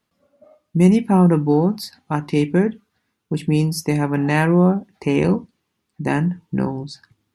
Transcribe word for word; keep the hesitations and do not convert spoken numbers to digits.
Many pounder boats are tapered, which means they have a narrower tail than nose.